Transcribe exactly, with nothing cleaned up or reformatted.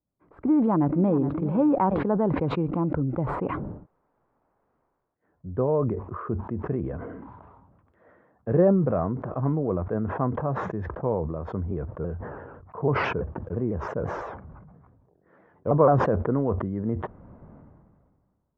Skriv gärna ett mejl till hej at philadelphiakyrkan punkt se. Dag sjuttiotre. Rembrandt har målat en fantastisk tavla som heter Korset reses. Jag har bara sett den återgiven i